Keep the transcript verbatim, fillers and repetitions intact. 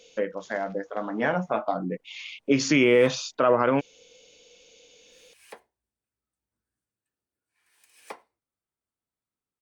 o sea, desde la mañana hasta la tarde. Y si es trabajar en un